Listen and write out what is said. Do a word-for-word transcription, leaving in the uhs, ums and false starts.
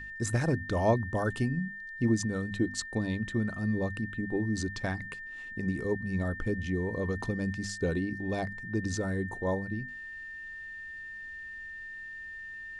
"Is that a dog barking?" he was known to exclaim to an unlucky pupil whose attack in the opening arpeggio of a Clementi study lacked the desired quality.